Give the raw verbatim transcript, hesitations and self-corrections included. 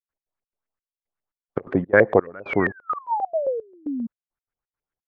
Tortilla de color azul.